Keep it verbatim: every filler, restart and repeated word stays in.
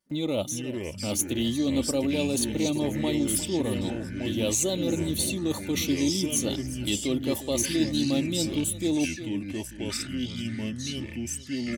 Не раз. Острие направлялось прямо в мою сторону. Я замер, не в силах пошевелиться, и только в последний момент успел Только в последний момент успел